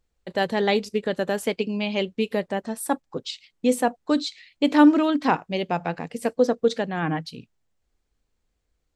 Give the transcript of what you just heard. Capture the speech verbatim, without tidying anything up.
करता था, लाइट्स भी करता था, सेटिंग में हेल्प भी करता था, सब कुछ। ये सब कुछ ये थंब रूल था मेरे पापा का कि सबको सब कुछ करना आना चाहिए।